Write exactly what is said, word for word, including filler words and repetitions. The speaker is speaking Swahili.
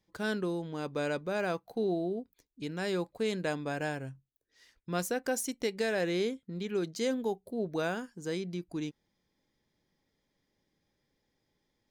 kando mwa barabara kuu inayokwenda Mbarara. Masaka City Gallery ndilo jengo kubwa zaidi kuli